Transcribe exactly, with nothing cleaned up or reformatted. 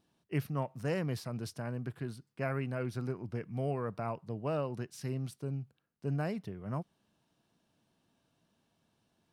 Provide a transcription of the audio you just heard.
if not their misunderstanding, because Gary knows a little bit more about the world, it seems, than than they do. And I'll